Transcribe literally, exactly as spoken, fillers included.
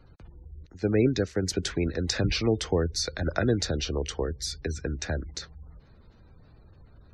The main difference between intentional torts and unintentional torts is intent.